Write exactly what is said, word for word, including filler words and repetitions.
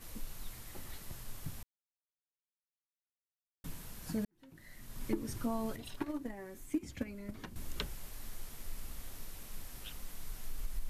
So it was called, it's called a sea strainer.